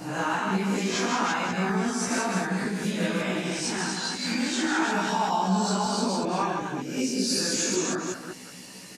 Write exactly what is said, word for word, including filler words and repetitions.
that if they tried, their own governor could veto any attempt. Commissioner Ida Hall was also a law, is so sure.